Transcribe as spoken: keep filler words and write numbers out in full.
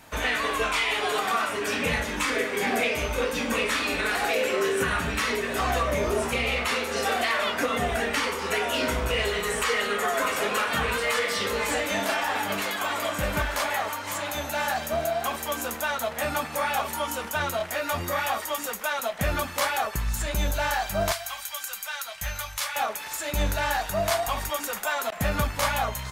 And I'm proud, from Savannah, and I'm proud, from Savannah, and I'm proud, singing live. I'm from Savannah, and I'm proud, singing live. I'm from Savannah, and I'm proud.